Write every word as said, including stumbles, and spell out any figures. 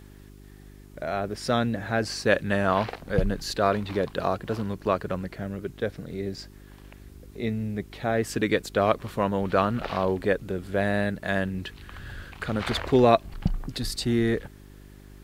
Uh, the sun has set now and it's starting to get dark. It doesn't look like it on the camera, but it definitely is. In the case that it gets dark before I'm all done, I'll get the van and kind of just pull up just here